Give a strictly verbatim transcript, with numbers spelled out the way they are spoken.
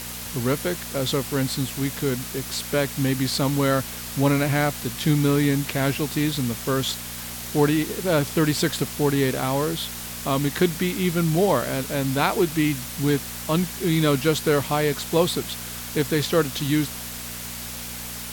horrific. Uh, so, for instance, we could expect maybe somewhere one and a half to two million casualties in the first forty, uh, thirty-six to forty-eight hours. Um, it could be even more, and, and that would be with un, you know just their high explosives. If they started to use